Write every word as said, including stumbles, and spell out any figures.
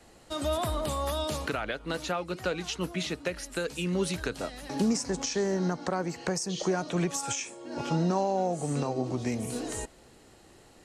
Кралят на чалгата лично пише текста и музиката. Мисля, че направих песен, която липсваше от много, много години.